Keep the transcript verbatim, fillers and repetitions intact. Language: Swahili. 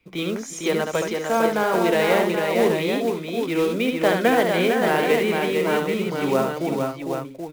Things yanapatikana wilayani Kumi, kilomita nane magharibi mwa mji wa Kumi.